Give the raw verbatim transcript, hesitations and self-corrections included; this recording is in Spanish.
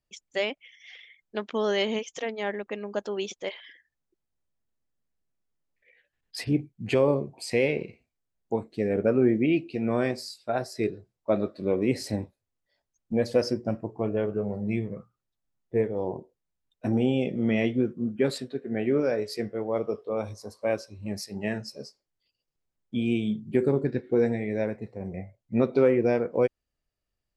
¿viste? No podés extrañar lo que nunca tuviste. Sí, yo sé, porque de verdad lo viví, que no es fácil cuando te lo dicen. No es fácil tampoco leerlo en un libro, pero a mí me ayuda, yo siento que me ayuda y siempre guardo todas esas frases y enseñanzas y yo creo que te pueden ayudar a ti también. No te va a ayudar hoy